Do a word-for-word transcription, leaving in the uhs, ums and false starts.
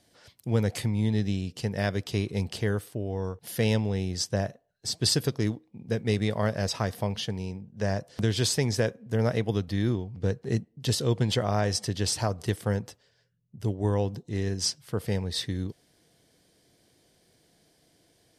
when a community can advocate and care for families that specifically that maybe aren't as high functioning, that there's just things that they're not able to do, but it just opens your eyes to just how different the world is for families who